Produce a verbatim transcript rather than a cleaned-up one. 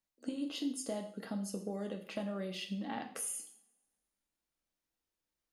Leech instead becomes a ward of Generation X.